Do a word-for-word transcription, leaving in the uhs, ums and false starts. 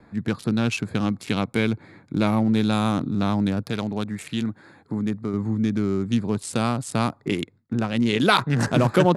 du personnage, se faire un petit rappel. Là, on est là, là, on est à tel endroit du film. Vous venez de, vous venez de vivre ça, ça, et l'araignée est là. Alors, comment